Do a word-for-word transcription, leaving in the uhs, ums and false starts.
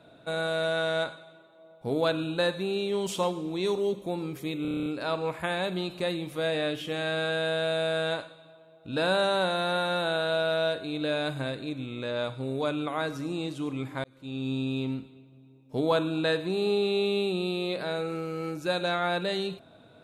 هو الذي يصوركم في الأرحام كيف يشاء لا إله إلا هو العزيز الحكيم هو الذي أنزل عليك